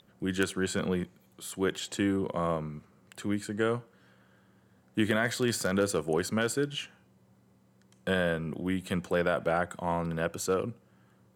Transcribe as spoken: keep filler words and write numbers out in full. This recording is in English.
we just recently switched to um, two weeks ago, you can actually send us a voice message and we can play that back on an episode.